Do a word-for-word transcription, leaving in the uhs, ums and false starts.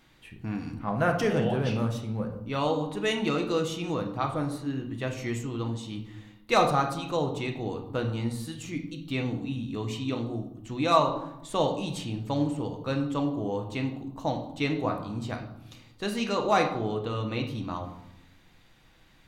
嗯，好，那这个你这边有没有新闻？有，我这边有一个新闻，它算是比较学术的东西。调查机构结果，本年失去 一点五亿游戏用户，主要受疫情封锁跟中国监控监管影响。这是一个外国的媒体嘛，